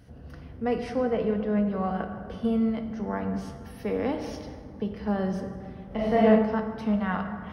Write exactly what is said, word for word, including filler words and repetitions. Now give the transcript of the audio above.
Make sure that you're doing your pen drawings first, because if they don't turn out